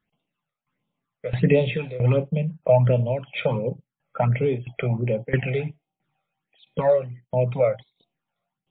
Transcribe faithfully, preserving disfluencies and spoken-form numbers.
Residential development on the north shore continues to rapidly sprawl northwards.